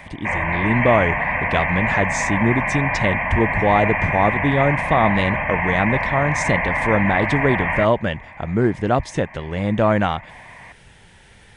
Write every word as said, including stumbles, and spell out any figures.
is in limbo. The government had signalled its intent to acquire the privately owned farmland around the current centre for a major redevelopment, a move that upset the landowner.